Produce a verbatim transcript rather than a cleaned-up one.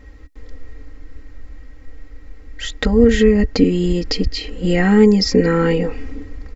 что же ответить я не знаю